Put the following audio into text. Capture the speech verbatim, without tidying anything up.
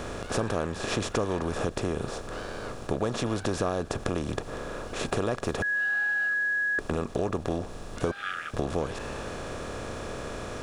Sometimes she struggled with her tears, but when she was desired to plead, she collected her in an audible, vocal voice.